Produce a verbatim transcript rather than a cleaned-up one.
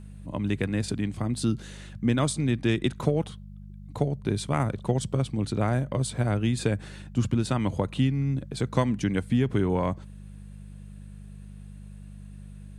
om Leganes og din fremtid, men også sådan et, et kort, kort uh, svar, et kort spørgsmål til dig, også her, Risa. Du spillede sammen med Joaquin, så kom Junior Firpo og